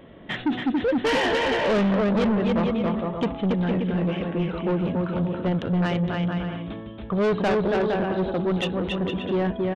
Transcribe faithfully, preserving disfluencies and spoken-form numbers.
Und jeden Mittwoch gibt es eine neue Folge Happy, Holy und Konsequent und mein großer, großer, großer Wunsch für dir.